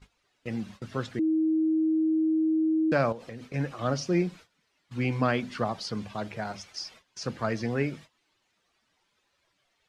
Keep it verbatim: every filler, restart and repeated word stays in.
in the first week. So, and, and honestly, we might drop some podcasts, surprisingly,